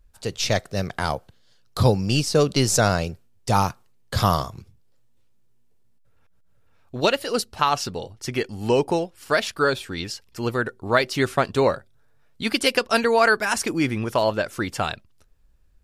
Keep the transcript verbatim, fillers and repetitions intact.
to check them out. comiso design dot com. What if it was possible to get local, fresh groceries delivered right to your front door? You could take up underwater basket weaving with all of that free time.